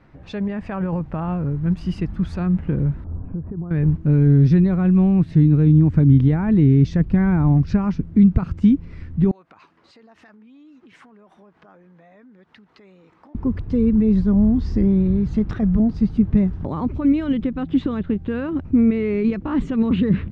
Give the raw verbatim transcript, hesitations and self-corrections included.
J'aime bien faire le repas, euh, même si c'est tout simple, euh, je le fais moi-même. Euh, généralement, c'est une réunion familiale et chacun a en charge une partie du repas. C'est la famille, ils font leur repas eux-mêmes, tout est concocté maison, c'est très bon, c'est super. En premier, on était parti sur un traiteur, mais il n'y a pas assez à manger.